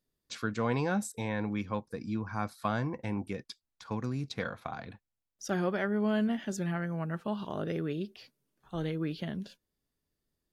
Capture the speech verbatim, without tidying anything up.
for joining us, and we hope that you have fun and get totally terrified. So I hope everyone has been having a wonderful holiday week, holiday weekend.